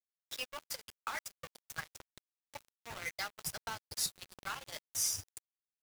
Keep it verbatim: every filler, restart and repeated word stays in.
He wrote to the article titled "War That Was About to Swing Riots".